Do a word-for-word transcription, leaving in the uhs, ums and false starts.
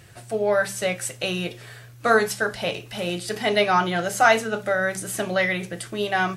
four, six, eight birds per page, depending on, you know, the size of the birds, the similarities between them,